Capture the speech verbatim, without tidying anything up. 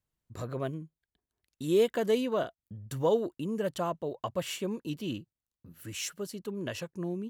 भगवन्! एकदैव द्वौ इन्द्रचापौ अपश्यम् इति विश्वसितुं न शक्नोमि।